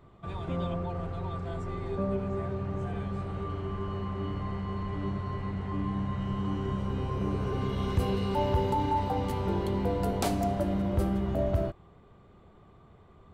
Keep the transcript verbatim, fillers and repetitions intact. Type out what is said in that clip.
Qué bonito los porros, ¿no? Como están así,